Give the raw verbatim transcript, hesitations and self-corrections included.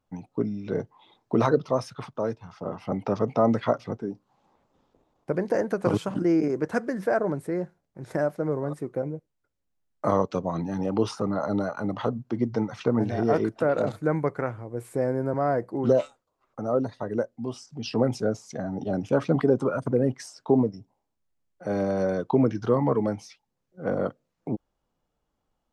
يعني كل كل حاجه بتراعي الثقافه بتاعتها. ف... فانت فانت عندك حق في الحته دي. طب انت انت ترشح لي، بتحب الفئه الرومانسيه، الفئه افلام الرومانسي والكلام ده؟ اه طبعا، يعني بص انا انا انا بحب جدا الافلام اللي هي انا ايه اكتر بتبقى. افلام بكرهها، بس يعني انا معاك، قول. لا انا اقول لك حاجه، لا بص مش رومانسي بس، يعني يعني في افلام كده تبقى اخده ميكس كوميدي، آه كوميدي دراما رومانسي. آه